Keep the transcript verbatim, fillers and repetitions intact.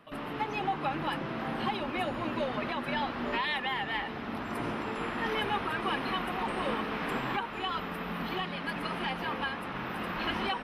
那你有没有管管他有没有问过我要不要？来来来，那你有没有管管他有没有问过我要不要提他脸蛋公司来上班？还是要？